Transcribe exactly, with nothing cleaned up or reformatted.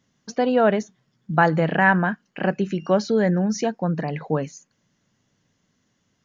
posteriores, Valderrama ratificó su denuncia contra el juez.